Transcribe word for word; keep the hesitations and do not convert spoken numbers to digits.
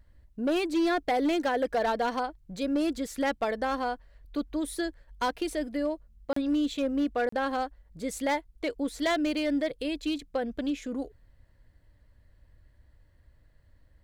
में जि'यां पैह्‌लें गल्ल करा दा हा जे में जिसलै पढ़दा हा तो तुस आक्खी सकदे ओ पंञमी छेमीं पढ़दा हा जिसलै ते उसलै मेरे अंदर एह् चीज पनपनी शुरू